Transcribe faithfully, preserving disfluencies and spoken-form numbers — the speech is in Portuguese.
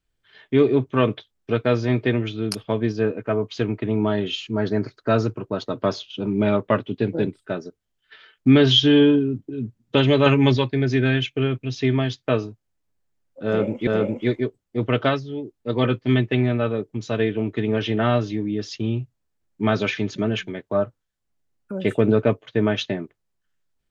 Eu, eu, pronto, por acaso, em termos de, de hobbies, eh, acaba por ser um bocadinho mais, mais dentro de casa, porque lá está, passo a maior parte do tempo dentro de Pois. casa. Mas eh, estás-me a dar umas ótimas ideias para, para sair mais de casa. Um, É, eu, é. eu, eu, eu, por acaso, agora também tenho andado a começar a ir um bocadinho ao ginásio e assim, mais aos fins de semana, como é claro, que é Pois. quando eu acabo por ter mais tempo.